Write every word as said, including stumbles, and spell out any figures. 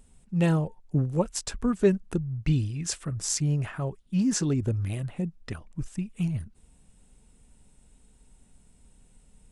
Now, what's to prevent the bees from seeing how easily the man had dealt with the ant?